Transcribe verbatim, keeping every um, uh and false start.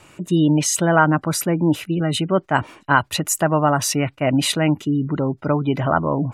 jí myslela na poslední chvíle života a představovala si, jaké myšlenky jí budou proudit hlavou,